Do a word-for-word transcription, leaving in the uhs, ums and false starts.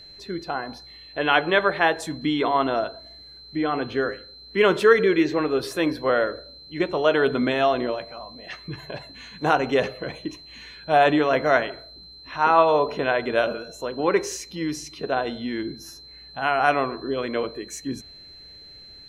two times, and I've never had to be on a be on a jury. But, you know, jury duty is one of those things where you get the letter in the mail and you're like, oh man, not again, right? Uh, and you're like, all right, how can I get out of this? Like, what excuse could I use? I don't really know what the excuse is.